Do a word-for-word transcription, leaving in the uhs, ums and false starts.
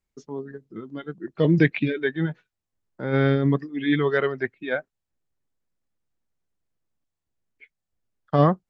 समझ गया, मैंने कम देखी है लेकिन अ, मतलब रील वगैरह में देखी है। हाँ